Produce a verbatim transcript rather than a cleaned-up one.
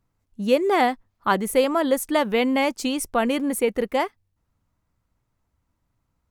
என்ன அதிசயமா லிஸ்ட்ல வெண்ணெய், சீஸ், பனீர்னு சேர்த்திருக்க